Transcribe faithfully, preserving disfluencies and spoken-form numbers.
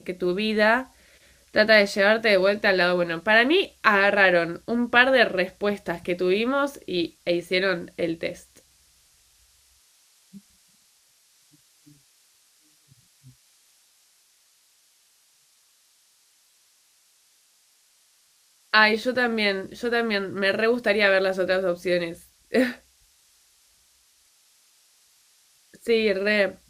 que tu vida trata de llevarte de vuelta al lado bueno. Para mí agarraron un par de respuestas que tuvimos y, e hicieron el test. Ay, yo también, yo también, me re gustaría ver las otras opciones. Sí, re.